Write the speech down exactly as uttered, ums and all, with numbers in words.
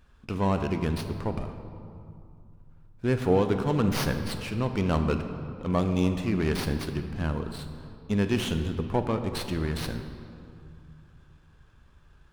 divided against the proper. Therefore, the common sense should not be numbered among the interior sensitive powers, in addition to the proper exterior sense.